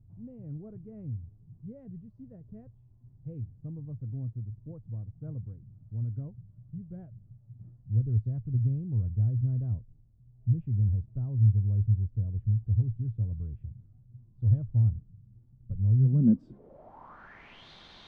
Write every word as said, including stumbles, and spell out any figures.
Man, what a game. Yeah, did you see that catch? Hey, some of us are going to the sports bar to celebrate. Want to go? You bet. Whether it's after the game or a guy's night out, Michigan has thousands of licensed establishments to host your celebration. So have fun, but know your limits.